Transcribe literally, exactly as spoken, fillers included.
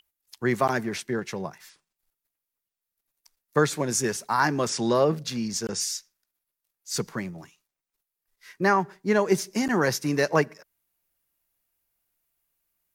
revive your spiritual life. First one is this: I must love Jesus supremely. Now, you know, it's interesting that like